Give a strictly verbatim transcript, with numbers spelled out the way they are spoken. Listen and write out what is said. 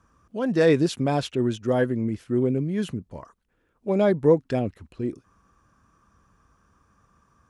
One day, this master was driving me through an amusement park when I broke down completely.